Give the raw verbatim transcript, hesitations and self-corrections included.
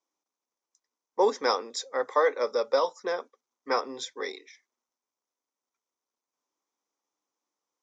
Both mountains are part of the Belknap Mountains range.